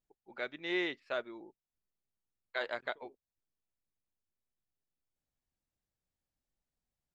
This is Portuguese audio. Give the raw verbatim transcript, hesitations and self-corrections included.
o gabinete, sabe? O, a- a ca- o-